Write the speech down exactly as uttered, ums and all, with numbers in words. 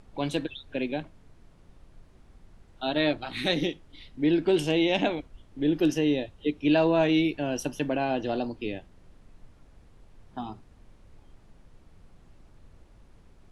कौन से पे करेगा? अरे भाई, बिल्कुल सही है। बिल्कुल सही है, ये किला हुआ ही अ, सबसे बड़ा ज्वालामुखी है। हाँ।